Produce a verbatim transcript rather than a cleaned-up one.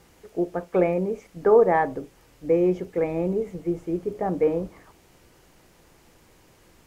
Desculpa, Clênis Dourado. Beijo, Clênis. Visite também